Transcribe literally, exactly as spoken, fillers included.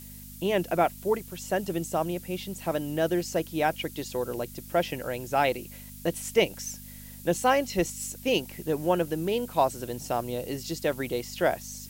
And about forty percent of insomnia patients have another psychiatric disorder like depression or anxiety. That stinks. Now, scientists think that one of the main causes of insomnia is just everyday stress.